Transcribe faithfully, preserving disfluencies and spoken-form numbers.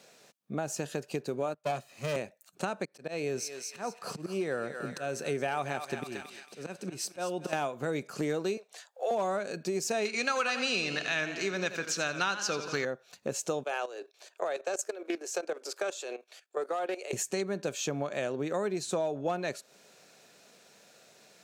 Masechet Ketubot, Daf He. Topic today is, is how clear, clear does a vow have to be? Does it have to be spelled out very clearly? Or do you say, you know what I mean, and even if it's uh, not so clear, it's still valid? All right, that's going to be the center of discussion regarding a statement of Shemuel. We already saw one explanation.